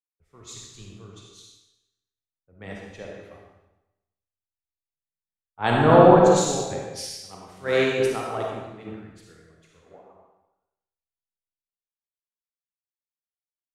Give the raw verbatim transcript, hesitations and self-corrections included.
the first sixteen verses of Matthew chapter five. I know it's a slow pace, and I'm afraid it's not likely to increase very much for a while.